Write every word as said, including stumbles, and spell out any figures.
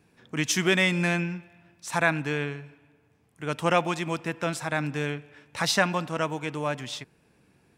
우리 주변에 있는 사람들, 우리가 돌아보지 못했던 사람들 다시 한번 돌아보게 도와주시고,